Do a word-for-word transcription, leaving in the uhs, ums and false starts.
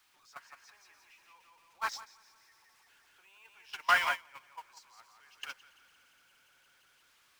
zachwycenie ludzi do własnych zbiegów, które nie dość, że mają wyjątkowy smak, to jeszcze